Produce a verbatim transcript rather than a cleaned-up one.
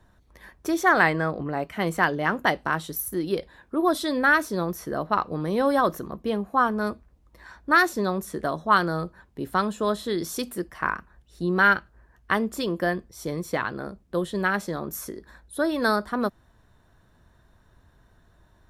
接下来呢，我们来看一下两百八十四页，如果是 not 形容词的话，我们又要怎么变化呢？ not 形容词的话呢，比方说是静か、暇、安静跟闲暇呢，都是 not 形容词，所以呢，他们